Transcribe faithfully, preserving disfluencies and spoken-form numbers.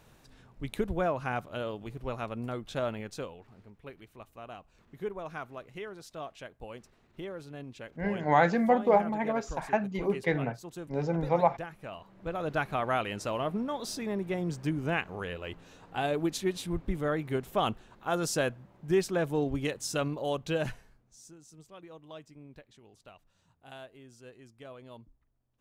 We could well have uh, we could well have a no turning at all and completely fluff that up. We could well have like here is a start checkpoint, here is an end checkpoint. وعايزين برضو أهم حاجة بس حد يقول كلمة. لازم نصلح. Dakar, but like the Dakar Rally and so on. I've not seen any games do that really, uh, which which would be very good fun. As I said, this level we get some odd, uh, some slightly odd lighting textual stuff uh, is uh, is going on.